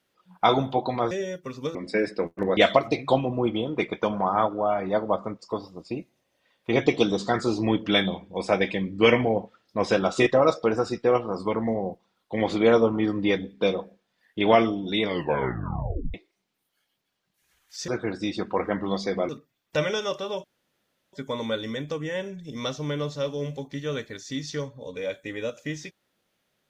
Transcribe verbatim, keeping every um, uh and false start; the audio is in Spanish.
Hago un poco más de Eh, por supuesto. baloncesto, algo así. Y aparte como muy bien, de que tomo agua y hago bastantes cosas así. Fíjate que el descanso es muy pleno, o sea, de que duermo, no sé, las siete horas, pero esas siete horas las duermo como si hubiera dormido un día entero. Igual ir al Sí, ejercicio, por ejemplo, no sé, vale. también lo he notado que cuando me alimento bien y más o menos hago un poquillo de ejercicio o de actividad física,